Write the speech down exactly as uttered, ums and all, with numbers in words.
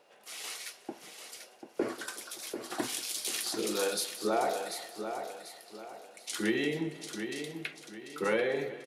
So there's black, black, black, green, green, green, gray,